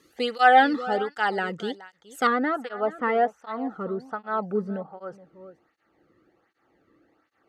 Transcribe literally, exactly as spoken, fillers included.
विवरणहरूका लागि साना व्यवसाय सङ्घहरूसँग बुझ्नुहोस्।